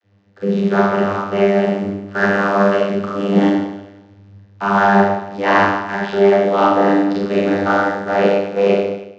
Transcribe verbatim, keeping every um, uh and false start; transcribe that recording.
Clean up your bed for an hour and clean it. Uh, yeah, actually I'd love them to clean my car, right? Wait.